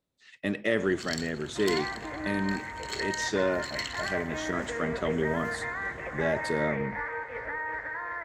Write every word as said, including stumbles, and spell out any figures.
and every friend they ever see. And it's, uh, I had an insurance friend tell me once that, um,